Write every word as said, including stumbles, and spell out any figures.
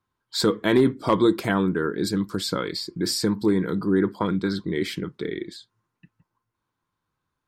So any public calendar is imprecise; it is simply an agreed-upon designation of days.